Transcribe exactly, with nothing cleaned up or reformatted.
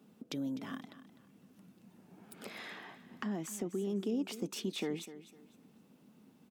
doing that? Uh, so we engage the teachers